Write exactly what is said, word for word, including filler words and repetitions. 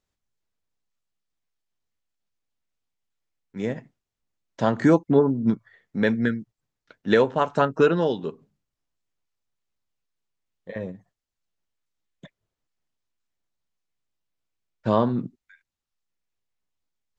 Niye? Tankı yok mu? Mem mem Leopard tankların oldu. E, tamam.